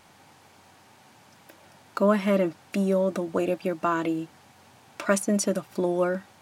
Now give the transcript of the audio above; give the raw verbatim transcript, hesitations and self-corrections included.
Go ahead and feel the weight of your body press into the floor